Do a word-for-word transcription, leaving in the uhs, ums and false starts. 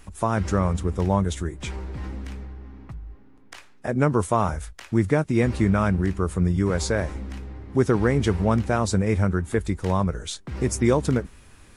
five drones with the longest reach. At number five, we've got the M Q nine Reaper from the U S A. With a range of one thousand eight hundred fifty kilometers, it's the ultimate